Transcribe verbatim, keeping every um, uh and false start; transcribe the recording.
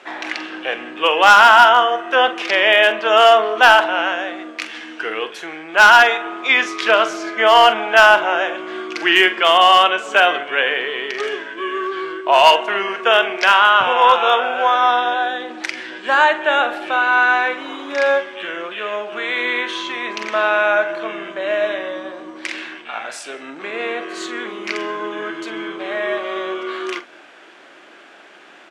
and blow out the candlelight. Girl, tonight is just your night. We're gonna celebrate all through the night. Pour the wine, light the fire. Girl, your wish is my command. I submit to your demand.